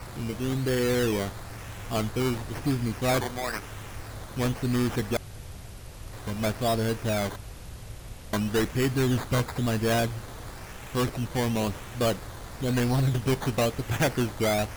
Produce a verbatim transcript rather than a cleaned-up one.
in the Green Bay area on Thursday, excuse me, Friday morning, once the news had got from my father had passed. Um, they paid their respects to my dad, first and foremost, but then they wanted a bit about the Packers draft.